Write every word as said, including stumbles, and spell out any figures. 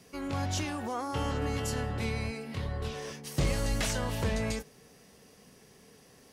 What you want me to be, feeling so faithful.